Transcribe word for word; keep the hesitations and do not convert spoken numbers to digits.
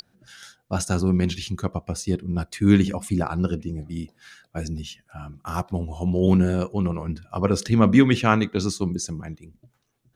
was da so im menschlichen Körper passiert und natürlich auch viele andere Dinge wie, weiß nicht, ähm, Atmung, Hormone und, und, und. Aber das Thema Biomechanik, das ist so ein bisschen mein Ding.